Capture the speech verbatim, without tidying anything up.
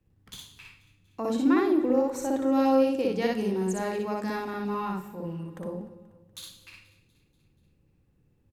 Okimanyi ku lwokusatu lwa wiiki ejja ge mazaalibwa ga maama waffe omuto?